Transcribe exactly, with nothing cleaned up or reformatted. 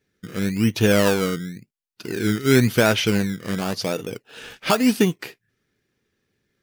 in retail and in fashion and, and outside of it. How do you think